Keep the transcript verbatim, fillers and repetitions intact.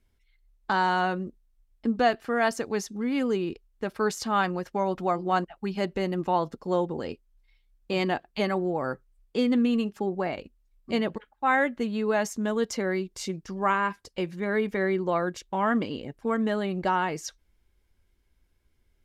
Um, but for us, it was really the first time with World War One that we had been involved globally in a, in a war in a meaningful way. And it required the U S military to draft a very, very large army, four million guys